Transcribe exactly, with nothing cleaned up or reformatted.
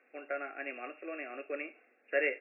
ఉంటానా అని మనసులోనే అనుకుని, సరే